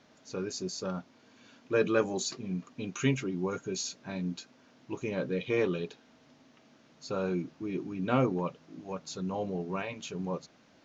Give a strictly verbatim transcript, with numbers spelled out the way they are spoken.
So this has uh, lead levels in, in printry workers and looking at their hair lead. So we, we know what what's a normal range and what